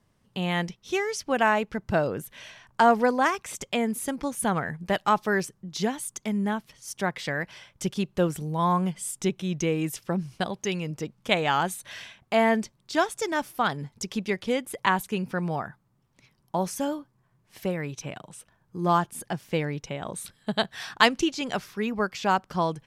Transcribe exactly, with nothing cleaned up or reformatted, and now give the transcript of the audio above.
And here's what I propose. A relaxed and simple summer that offers just enough structure to keep those long, sticky days from melting into chaos, and just enough fun to keep your kids asking for more. Also, fairy tales. Lots of fairy tales. I'm teaching a free workshop called